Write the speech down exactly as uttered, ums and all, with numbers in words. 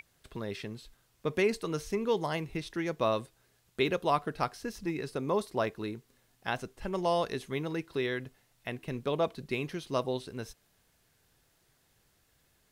explanations, but based on the single-line history above, beta blocker toxicity is the most likely, as atenolol is renally cleared and can build up to dangerous levels in the